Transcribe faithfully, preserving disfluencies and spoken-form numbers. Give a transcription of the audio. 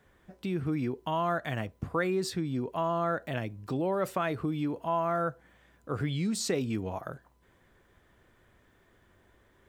you who you are, and I praise who you are, and I glorify who you are, or who you say you are.